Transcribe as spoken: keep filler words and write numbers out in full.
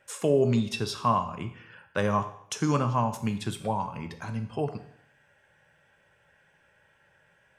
four meters high. They are two and a half meters wide, and important